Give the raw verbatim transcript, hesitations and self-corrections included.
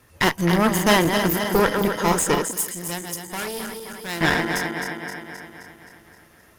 At the north end of Fort Deposits, there is Quarry Rand.